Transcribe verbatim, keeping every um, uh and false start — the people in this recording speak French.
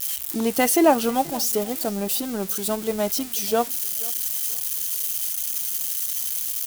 Il est assez largement considéré comme le film le plus emblématique du genre